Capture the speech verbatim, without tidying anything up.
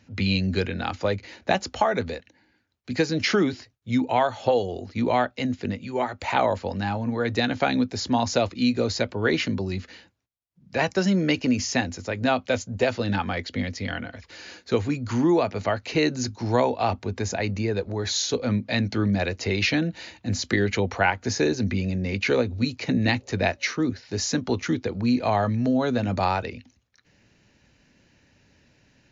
being good enough. Like, that's part of it. Because in truth, you are whole, you are infinite, you are powerful. Now, when we're identifying with the small self ego separation belief, that doesn't even make any sense. It's like, nope, that's definitely not my experience here on earth. So if we grew up, if our kids grow up with this idea that we're so, um, and through meditation and spiritual practices and being in nature, like we connect to that truth, the simple truth that we are more than a body.